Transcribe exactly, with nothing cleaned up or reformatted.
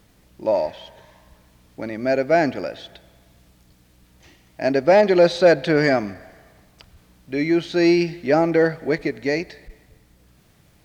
lost, when he met Evangelist. And Evangelist said to him, "Do you see yonder wicket gate?